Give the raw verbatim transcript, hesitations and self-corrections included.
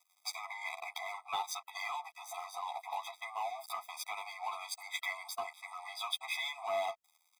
It's going to be a game of mass appeal because there's a lot of logic involved. I think it's going to be one of those niche games like Finger Bezos Machine where